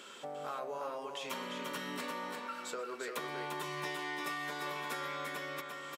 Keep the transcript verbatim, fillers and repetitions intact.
I want you so to be.